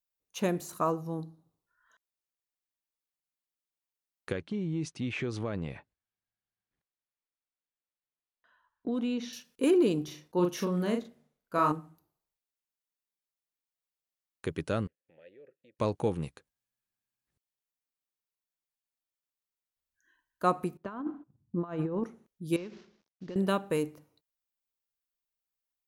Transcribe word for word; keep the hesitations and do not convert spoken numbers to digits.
Չեմ սխալվում։ Какие есть еще звания? Ուրիշ էլ ինչ կոչումներ կան։ Капитан, полковник. Կապիտան, մայոր և գնդապետ։